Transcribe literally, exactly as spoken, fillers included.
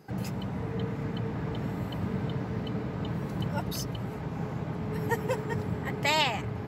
Oops. Ate.